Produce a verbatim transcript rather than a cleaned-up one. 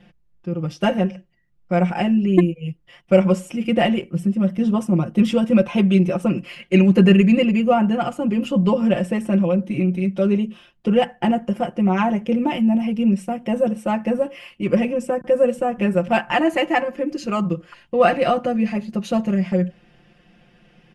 قلت له بشتغل. فراح قال لي فراح بص لي كده قال لي بس انت مالكيش بصمه، ما تمشي وقت ما تحبي انت اصلا. المتدربين اللي بيجوا عندنا اصلا بيمشوا الظهر اساسا، هو انت انت إيه بتقعدي ليه؟ قلت له لا انا اتفقت معاه على كلمه ان انا هاجي من الساعه كذا للساعه كذا، يبقى هاجي من الساعه كذا للساعه كذا. فانا ساعتها انا ما فهمتش رده. هو قال لي اه طب يا حبيبتي، طب شاطره يا حبيبتي.